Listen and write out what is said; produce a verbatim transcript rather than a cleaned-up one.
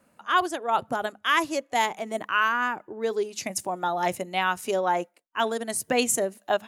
I was at rock bottom. I hit that, and then I really transformed my life. And now I feel like I live in a space of, of